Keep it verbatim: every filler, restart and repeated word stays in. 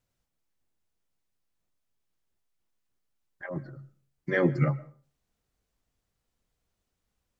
Neutro. Neutro.